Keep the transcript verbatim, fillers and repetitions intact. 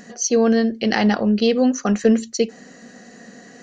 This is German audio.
Nationen in einer Umgebung von fünfzig